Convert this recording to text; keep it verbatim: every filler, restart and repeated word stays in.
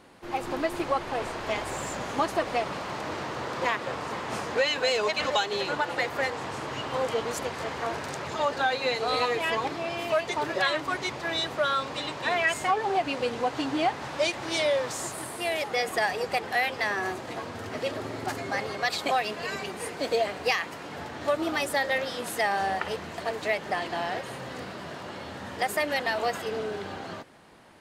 As domestic workers? Yes. Most of them? Yeah. 왜, 왜 여기로 많이? One of my friends. Oh, domestic worker. How old are you and where are you from? forty-three. I'm forty-three from Philippines. How long have you been working here? Eight years. Here, there's uh, you can earn uh, a bit of money, much more in Philippines. Yeah. Yeah. For me, my salary is uh, eight hundred dollars. Last time when I was in